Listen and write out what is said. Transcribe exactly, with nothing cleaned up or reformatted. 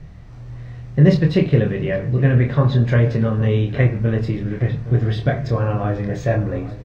In this particular video, we're going to be concentrating on the capabilities with, with respect to analysing assemblies.